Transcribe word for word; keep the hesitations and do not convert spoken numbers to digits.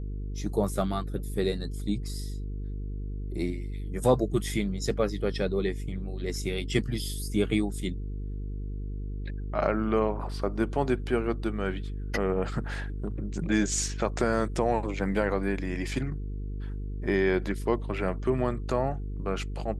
je suis constamment en train de faire les Netflix et je vois beaucoup de films. Je ne sais pas si toi tu adores les films ou les séries. Tu es plus série ou film? Alors, ça dépend des périodes de ma vie. Euh, des, certains temps, j'aime bien regarder les, les films. Et euh, des fois, quand j'ai un peu moins de temps, bah, je prends